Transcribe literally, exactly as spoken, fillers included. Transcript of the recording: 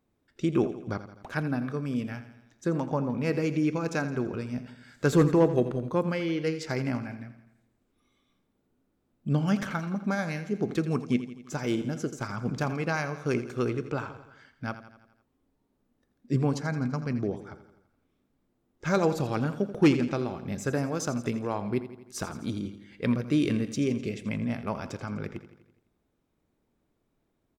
ที่ดุแบบขั้นนั้นก็มีนะซึ่งบางคนบอกเนี่ยได้ดีเพราะอาจารย์ดุอะไรเงี้ยแต่ส่วนตัวผมผมก็ไม่ได้ใช้แนวนั้นนะน้อยครั้งมากๆนะที่ผมจะหงุดหงิดใส่นักศึกษาผมจำไม่ได้ว่าเคยเคยหรือเปล่านะครับอิโมชันมันต้องเป็นบวกครับถ้าเราสอนแล้วเขาคุยกันตลอดเนี่ยแสดงว่า something wrong with สาม อี empathy energy engagement เนี่ยเราอาจจะทำอะไรผิด